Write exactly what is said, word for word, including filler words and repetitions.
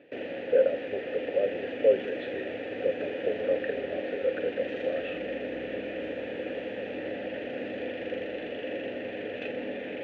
Teraz mógł dokładnie spojrzeć jej zgodną półmrokiem nocy zakrytą twarz.